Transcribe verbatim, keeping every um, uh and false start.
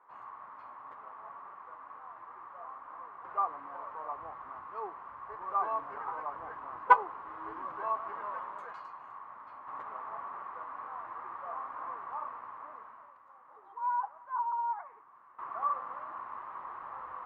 Dollar, man, that's all I want, man. Yo, fifty dollars, man, that's all I want, man. Yo, fifty dollars.